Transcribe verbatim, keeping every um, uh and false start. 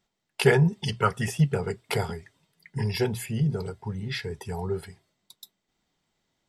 Ken y participe avec Carey, une jeune fille dont la pouliche a été enlevée.